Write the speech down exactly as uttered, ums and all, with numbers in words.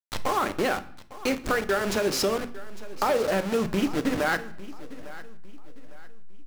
Fine, yeah. If Frank Grimes had a son, I have no beef with him.